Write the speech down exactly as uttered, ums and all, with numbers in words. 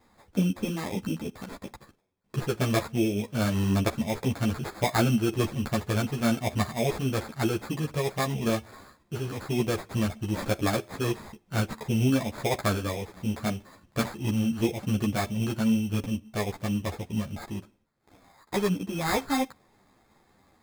zum Thema Open Data Act. Ist das dann was, wo ähm, man davon ausgehen kann, es ist vor allem wirklich, um transparent zu sein, auch nach außen, dass alle Zugriff darauf haben, oder ist es auch so, dass zum Beispiel die Stadt Leipzig als Kommune auch Vorteile daraus ziehen kann, dass eben so offen mit den Daten umgegangen wird und daraus dann was auch immer entsteht? Also im Idealfall